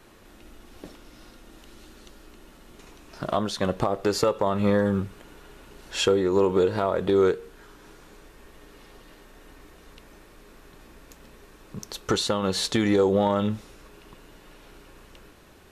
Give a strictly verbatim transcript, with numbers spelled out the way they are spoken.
I'm just going to pop this up on here and show you a little bit how I do it. It's PreSonus Studio One.